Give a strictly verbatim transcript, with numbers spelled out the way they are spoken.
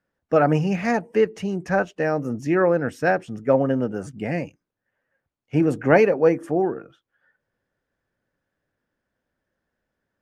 But, I mean, he had fifteen touchdowns and zero interceptions going into this game. He was great at Wake Forest.